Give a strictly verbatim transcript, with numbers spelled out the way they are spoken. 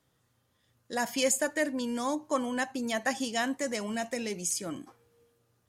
La fiesta terminó con una piñata gigante de una televisión.